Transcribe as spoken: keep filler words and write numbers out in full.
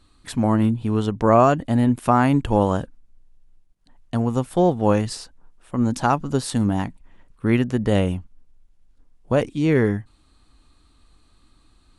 Next morning he was abroad and in fine toilet, and with a full voice from the top of the sumac greeted the day. Wet year!